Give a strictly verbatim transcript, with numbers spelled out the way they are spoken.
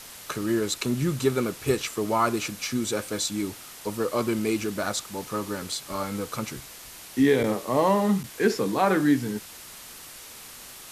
careers, can you give them a pitch for why they should choose F S U over other major basketball programs uh, in the country? Yeah, um, it's a lot of reasons.